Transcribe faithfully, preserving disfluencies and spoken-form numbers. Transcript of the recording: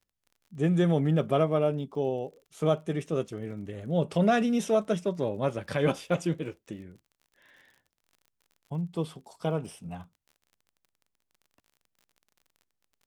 全然もうみんなバラバラにこう座ってる人たちもいるんで、もう隣に座った人とまずは会話し始めるっていう、本当そこからですね。